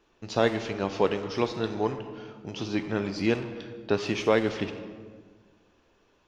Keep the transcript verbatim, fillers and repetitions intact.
Den Zeigefinger vor den geschlossenen Mund, um zu signalisieren, dass hier Schweigepflicht